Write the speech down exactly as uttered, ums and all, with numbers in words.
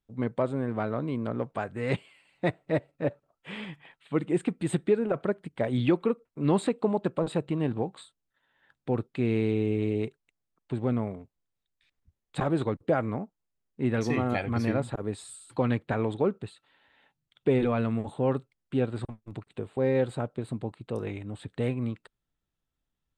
me pasen el balón y no lo pasé. Porque es que pi- se pierde la práctica. Y yo creo, no sé cómo te pase a ti en el box, porque, pues bueno, sabes golpear, ¿no? Y de Sí, alguna claro que manera sí. sabes conectar los golpes, pero a lo mejor pierdes un un poquito de fuerza, pierdes un poquito de, no sé, técnica.